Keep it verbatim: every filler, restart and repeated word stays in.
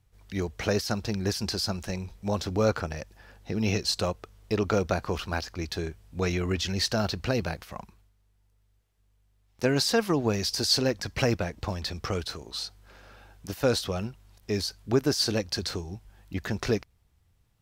you'll play something, listen to something, want to work on it. When you hit stop, it'll go back automatically to where you originally started playback from. There are several ways to select a playback point in Pro Tools. The first one is with the selector tool, you can click